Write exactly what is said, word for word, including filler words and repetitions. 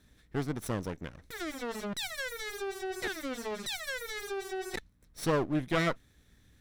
Here's what it sounds like now. So we've got